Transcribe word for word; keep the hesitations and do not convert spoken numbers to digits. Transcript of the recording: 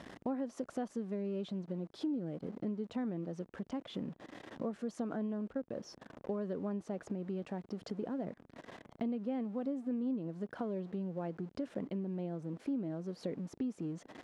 Or have successive variations been accumulated and determined as a protection, or for some unknown purpose, or that one sex may be attractive to the other? And again, what is the meaning of the colors being widely different in the males and females of certain species,